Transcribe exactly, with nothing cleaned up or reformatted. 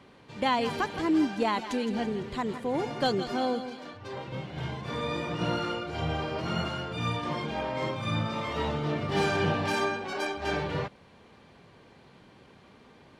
Đài Phát thanh và Truyền hình thành phố Cần Thơ.